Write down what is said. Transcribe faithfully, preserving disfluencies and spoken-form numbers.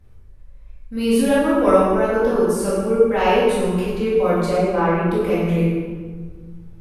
মিজোৰামৰ পৰম্পৰাগত উৎসৱবোৰ প্ৰায়ে ঝুম খেতিৰ পৰ্যায় বা ঋতুকেন্দ্ৰিক।